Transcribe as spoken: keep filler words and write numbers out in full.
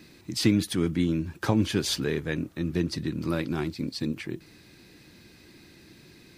It seems to have been consciously invented in the late nineteenth century.